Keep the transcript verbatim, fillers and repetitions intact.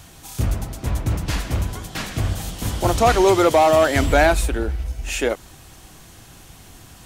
I want to talk a little bit about our ambassadorship.